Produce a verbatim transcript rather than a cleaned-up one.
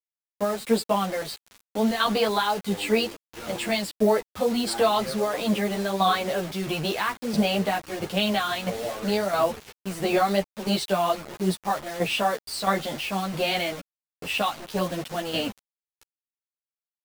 First responders will now be allowed to treat and transport police dogs who are injured in the line of duty. The act is named after the canine Nero. He's the Yarmouth police dog whose partner is Sergeant Sean Gannon, was shot and killed in twenty eighteen.